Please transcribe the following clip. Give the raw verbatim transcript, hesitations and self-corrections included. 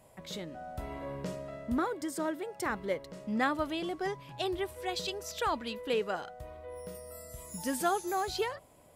action. Mouth dissolving tablet, now available in refreshing strawberry flavor. Dissolve nausea?